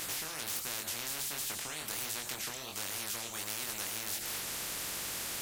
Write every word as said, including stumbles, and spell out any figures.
assurance that Jesus is supreme, that he's in control, that he's all we need, and that he's